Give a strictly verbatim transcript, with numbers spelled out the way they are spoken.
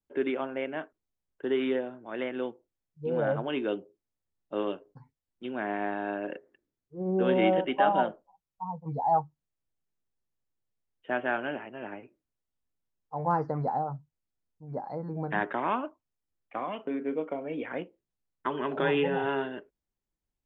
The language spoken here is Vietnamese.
tôi đi online á, tôi đi uh, mọi land luôn nhưng mà không có đi gần. Ừ nhưng mà tôi thì thích đi tớp hơn. Có hay xem giải không? Sao sao nói lại nói lại. Ông có hay xem giải không? Giải liên minh. À có có tôi tôi có coi mấy giải. Ông ông coi uh,